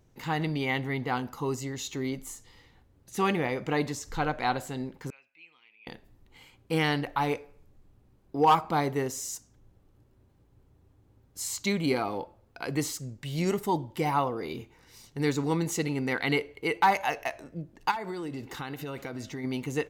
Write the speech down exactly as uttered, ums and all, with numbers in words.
kind of meandering down cozier streets. So anyway, but I just cut up Addison because I was beelining it. And I walked by this studio, uh, this beautiful gallery, and there's a woman sitting in there, and it, it I, I, I really did kind of feel like I was dreaming because it,